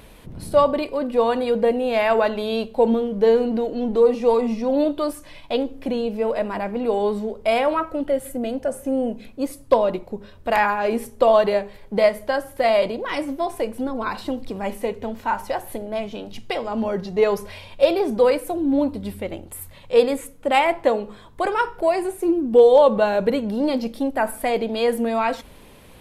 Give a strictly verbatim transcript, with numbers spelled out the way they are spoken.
sobre o Johnny e o Daniel ali comandando um dojo juntos. É incrível, é maravilhoso, é um acontecimento assim histórico para a história desta série, mas vocês não acham que vai ser tão fácil assim, né, gente? Pelo amor de Deus, eles dois são muito diferentes. Eles tretam por uma coisa assim boba, briguinha de quinta série mesmo, eu acho.